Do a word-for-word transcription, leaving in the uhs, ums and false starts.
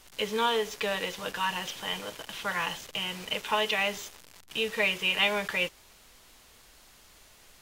is not as good as what God has planned with for us, and it probably drives you crazy and everyone crazy.